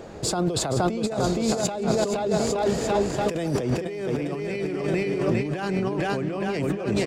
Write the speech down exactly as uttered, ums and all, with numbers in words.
Santos Artigas, Salto, treinta y tres, Río Negro, Durano, Colonia y Flores.